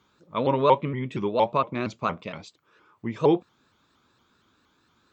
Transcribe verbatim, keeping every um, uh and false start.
I want to welcome you to the Walpock Nans podcast. We hope